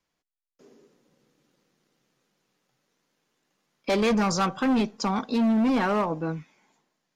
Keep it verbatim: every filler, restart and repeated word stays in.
Elle est dans un premier temps inhumée à Orbe.